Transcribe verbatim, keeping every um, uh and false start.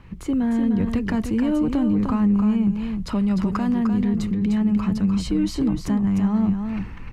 하지만 여태까지 해오던 일과는 전혀 무관한 일을 준비하는 과정이 쉬울 순 없잖아요.